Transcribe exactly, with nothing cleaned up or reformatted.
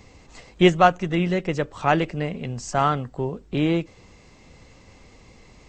ये इस बात की दलील है कि जब खालिक ने इंसान को एक